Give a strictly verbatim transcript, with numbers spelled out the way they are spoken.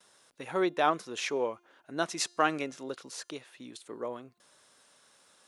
They hurried down to the shore, and Natty sprang into the little skiff he used for rowing.